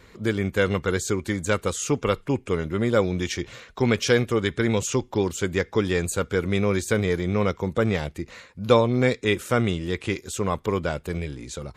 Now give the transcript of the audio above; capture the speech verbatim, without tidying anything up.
dell'Interno per essere utilizzata soprattutto nel duemilaundici come centro di primo soccorso e di accoglienza per minori stranieri non accompagnati, donne e famiglie che sono approdate nell'isola.